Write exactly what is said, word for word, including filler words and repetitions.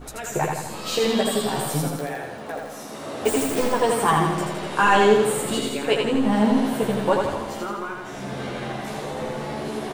Ja, schön, dass Sie da sind. Es ist interessant, als ich bei Ihnen für den Podcast